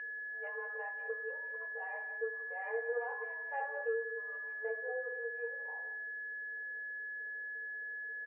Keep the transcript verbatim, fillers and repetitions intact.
É uma prática muito usada por lugares no apertar o uso de tecnologia digital.